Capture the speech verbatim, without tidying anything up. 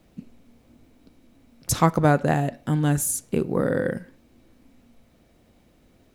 talk about that unless it were